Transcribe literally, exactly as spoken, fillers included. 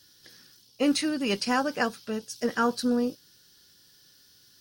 into the Italic alphabets and ultimately